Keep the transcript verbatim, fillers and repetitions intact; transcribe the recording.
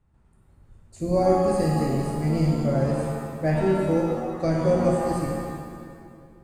Throughout the centuries, many empires battled for control of the sea.